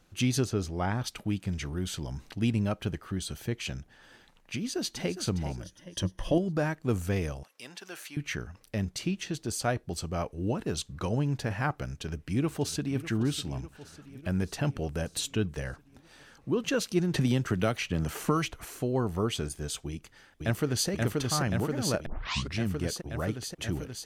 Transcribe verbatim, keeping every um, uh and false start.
Jesus' last week in Jerusalem, leading up to the crucifixion, Jesus takes a moment to pull back the veil into the future and teach his disciples about what is going to happen to the beautiful city of Jerusalem and the temple that stood there. We'll just get into the introduction in the first four verses this week, and for the sake of time, we're going to let Jim get right to it.